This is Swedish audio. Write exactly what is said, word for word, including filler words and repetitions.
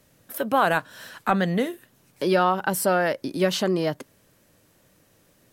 För bara, ja men nu. Ja, alltså jag känner ju att